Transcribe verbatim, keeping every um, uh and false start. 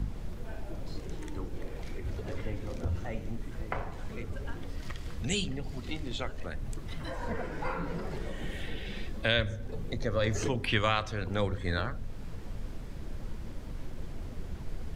Ik denk dat dat eind moet Nee, nog moet in de zak blijven. Uh, ik heb wel even een slokje water nodig hierna.